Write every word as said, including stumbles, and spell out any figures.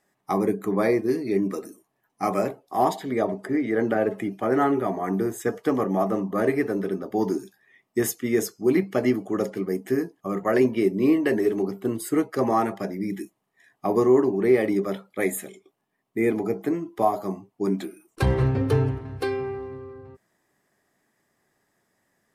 அவருக்கு வயது எண்பது. அவர் ஆஸ்திரேலியாவுக்கு இரண்டாயிரத்தி பதினான்காம் ஆண்டு செப்டம்பர் மாதம் வருகை தந்திருந்த போது எஸ் பி எஸ் ஒலிப்பதிவு கூடத்தில் வைத்து அவர் வழங்கிய நீண்ட நேர்முகத்தின் சுருக்கமான பதிவு இது. அவரோடு உரையாடியவர் ரைசல். நேர்முகத்தின் பாகம் ஒன்று.